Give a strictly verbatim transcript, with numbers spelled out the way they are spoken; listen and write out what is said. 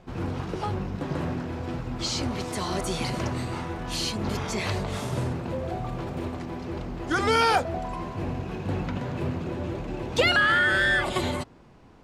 İşin bitti hadi herif. İşin bitti. Güllü! Kemal!